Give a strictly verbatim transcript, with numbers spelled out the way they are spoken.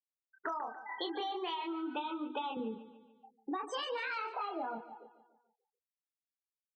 Ko, ibenen den den. Bacain na tayo.